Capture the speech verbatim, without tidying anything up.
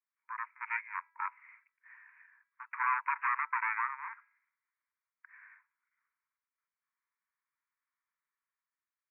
बर्फ मिलेगी आपको। थोड़ा ऊपर जाना पड़ेगा हमें।